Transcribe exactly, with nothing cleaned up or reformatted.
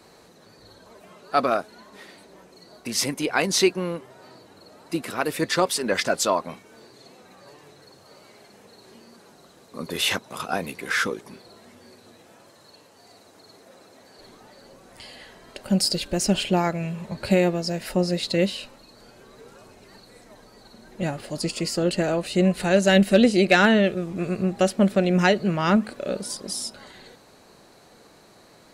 Aber die sind die einzigen, die gerade für Jobs in der Stadt sorgen. Und ich habe noch einige Schulden. Du kannst dich besser schlagen. Okay, aber sei vorsichtig. Ja, vorsichtig sollte er auf jeden Fall sein. Völlig egal, was man von ihm halten mag. Es ist